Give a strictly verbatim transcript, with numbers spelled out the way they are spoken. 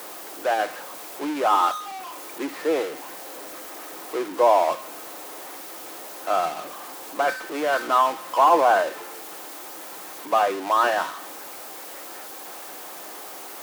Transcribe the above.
that we are the same with God, uh, but we are now covered by Maya.